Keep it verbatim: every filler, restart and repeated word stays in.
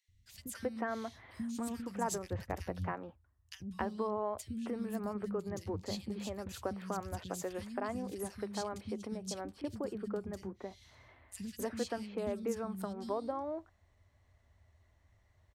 Chwytam moją szufladę ze skarpetkami. Albo tym, że mam wygodne buty. Dzisiaj na przykład szłam na spacerze z Franią i zachwycałam się tym, jakie mam ciepłe i wygodne buty. Zachwycam się bieżącą wodą,